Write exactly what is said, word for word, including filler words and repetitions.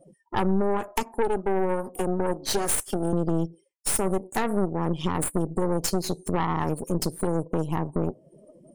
a more equitable and more just community so that everyone has the ability to thrive and to feel that they have the